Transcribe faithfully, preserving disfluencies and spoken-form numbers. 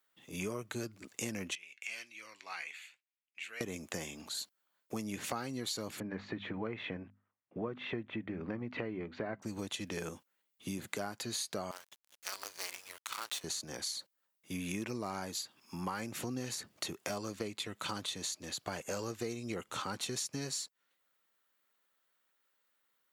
your good energy and your life dreading things. When you find yourself in this situation, what should you do? Let me tell you exactly what you do. You've got to start elevating your consciousness. You utilize mindfulness to elevate your consciousness. By elevating your consciousness,